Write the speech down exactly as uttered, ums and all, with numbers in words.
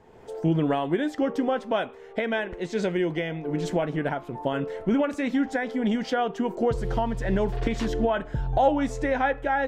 fooling around. We didn't score too much, but hey man, it's just a video game. We just wanted here to have some fun. Really want to say a huge thank you and a huge shout out to, of course, the comments and notification squad. Always stay hyped, guys.